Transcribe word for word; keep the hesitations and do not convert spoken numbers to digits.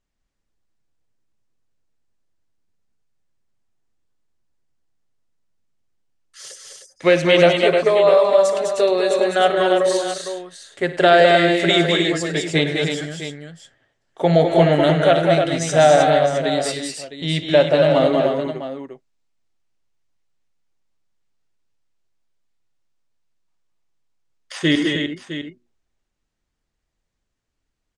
Pues mira que he probado más que todo es un arroz que trae frijoles pequeños, como con una carne guisada, fresas y plátano maduro. Sí, sí.